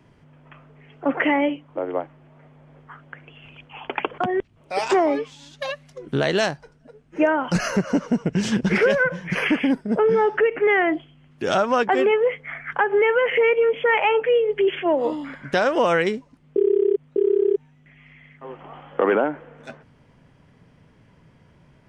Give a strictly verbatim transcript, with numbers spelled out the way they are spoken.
Okay. Love you, bye. Okay. Layla? Yeah. Oh my goodness. Oh my goodness. I've never, I've never heard him so angry before. Don't worry. Robbie there?